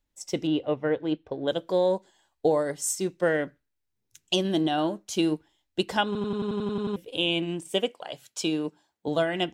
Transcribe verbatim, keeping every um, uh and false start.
to be overtly political or super in the know to become in civic life, to learn